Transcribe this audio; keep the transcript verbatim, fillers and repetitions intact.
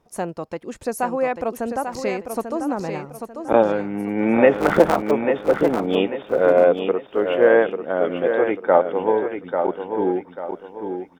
Procento. Teď už přesahuje procenta tři. Co to znamená? Co to znamená? Neznamená to neznamená nic, protože metodika toho výpočtu